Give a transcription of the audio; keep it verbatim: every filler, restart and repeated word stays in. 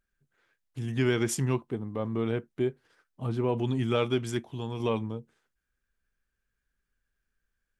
Bilgi ve resim yok benim. Ben böyle hep bir acaba bunu ileride bize kullanırlar mı?